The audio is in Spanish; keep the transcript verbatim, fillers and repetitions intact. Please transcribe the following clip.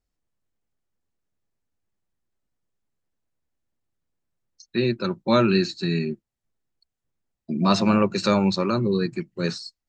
Sí, tal cual, este, más o menos lo que estábamos hablando, de que pues